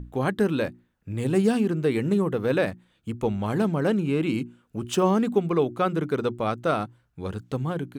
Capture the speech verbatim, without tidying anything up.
குவார்ட்டர்ல நிலையா இருந்த எண்ணெயோட விலை இப்ப மளமளன்னு ஏறி உச்சாணி கொம்புல உக்காந்திருக்கிறத பாத்தா வருத்தமா இருக்கு.